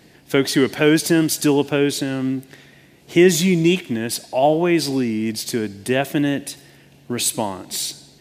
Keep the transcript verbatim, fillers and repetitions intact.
Folks who opposed him still oppose him. His uniqueness always leads to a definite response.